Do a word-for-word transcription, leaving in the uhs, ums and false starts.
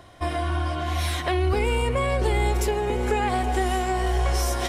And we may live to regret this.